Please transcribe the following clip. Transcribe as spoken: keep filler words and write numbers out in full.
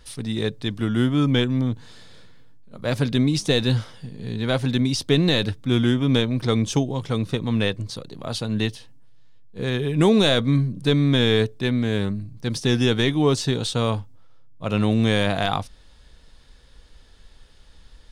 fordi at det blev løbet mellem, i hvert fald det meste af det, det er i hvert fald det mest spændende af det, blev løbet mellem klokken to og klokken fem om natten, så det var sådan lidt... Øh, nogle af dem, dem, øh, dem, øh, dem stillede jeg vækkeur til, og så var der nogle af, af aften.